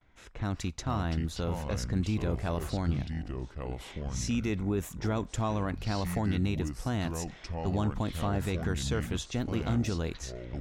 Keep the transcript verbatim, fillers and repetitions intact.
County Times of Escondido, California. Seeded with drought-tolerant California native plants, the one point five acre surface gently undulates,